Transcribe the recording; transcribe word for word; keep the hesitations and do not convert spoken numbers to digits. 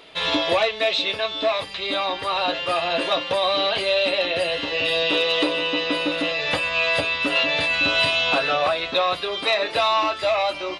والمشينم تقي يومات بهر وفايتي أنا عيداد وبداد